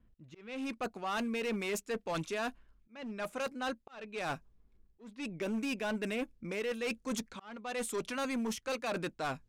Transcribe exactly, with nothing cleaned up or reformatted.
ਜਿਵੇਂ ਹੀ ਪਕਵਾਨ ਮੇਰੇ ਮੇਜ਼ 'ਤੇ ਪਹੁੰਚਿਆ, ਮੈਂ ਨਫ਼ਰਤ ਨਾਲ ਭਰ ਗਿਆ। ਉਸ ਦੀ ਗੰਦੀ ਗੰਧ ਨੇ ਮੇਰੇ ਲਈ ਕੁੱਝ ਖਾਣ ਬਾਰੇ ਸੋਚਣਾ ਵੀ ਮੁਸ਼ਕਲ ਕਰ ਦਿੱਤਾ।